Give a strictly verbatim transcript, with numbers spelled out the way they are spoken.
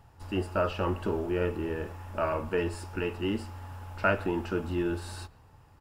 to install SHOM to where the uh, base plate is. Try to introduce